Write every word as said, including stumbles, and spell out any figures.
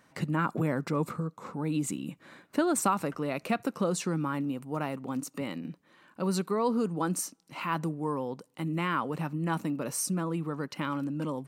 could not wear drove her crazy. Philosophically, I kept the clothes to remind me of what I had once been. I was a girl who had once had the world and now would have nothing but a smelly river town in the middle of